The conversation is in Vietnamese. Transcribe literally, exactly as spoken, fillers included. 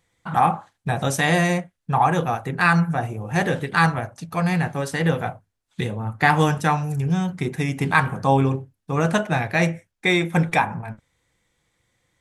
Đó là tôi sẽ nói được ờ, tiếng Anh và hiểu hết được tiếng Anh, và có lẽ là tôi sẽ được ờ, điểm ờ, cao hơn trong những ờ, kỳ thi tiếng Anh của tôi luôn. Tôi rất thích là cái cái phân cảnh mà